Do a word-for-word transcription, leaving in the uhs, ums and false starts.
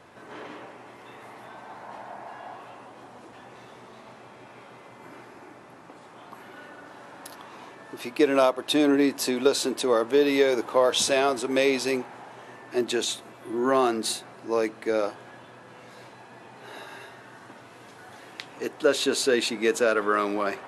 If you get an opportunity to listen to our video, the car sounds amazing and just runs like uh, it, let's just say she gets out of her own way.